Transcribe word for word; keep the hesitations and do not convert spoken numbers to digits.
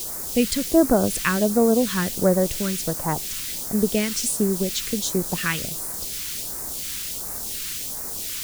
They took their bows out of the little hut where their toys were kept and began to see which could shoot the highest.